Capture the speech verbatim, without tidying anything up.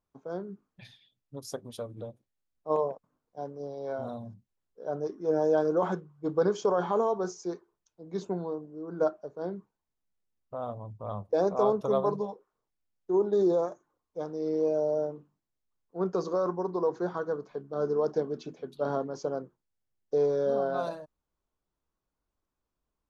فاهم. نفسك مش قبلها. اه يعني اه. يعني يعني يعني الواحد بيبقى نفسه رايح لها، بس الجسم م- بيقول لا، فاهم. فاهم فاهم. يعني انت اه انت ممكن لو. برضو تقول لي آه، يعني آه، وانت صغير برضو لو في حاجة بتحبها دلوقتي ما بقتش تحبها مثلا. لا آه، والله.